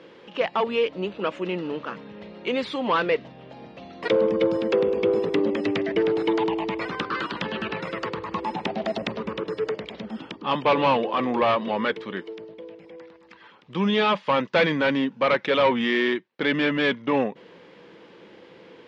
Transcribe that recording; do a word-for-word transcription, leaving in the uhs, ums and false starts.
Ike awie ni kunafoni nunka. Ini Su Mohammed. Ambalma anula Mohamed Touré. Dunia fantani nani barakelaw ye premier mai don